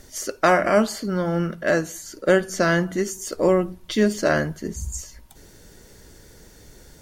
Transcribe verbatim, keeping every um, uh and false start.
are also known as earth scientists or geoscientists.